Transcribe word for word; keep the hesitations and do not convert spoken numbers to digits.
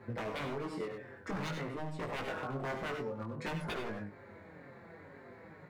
导弹威胁，中国海军计划在韩国部署能侦测人。